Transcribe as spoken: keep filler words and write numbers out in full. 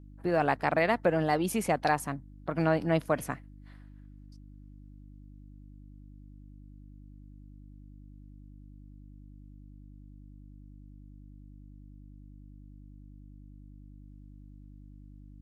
rápido a la carrera, pero en la bici se atrasan porque no, no hay fuerza.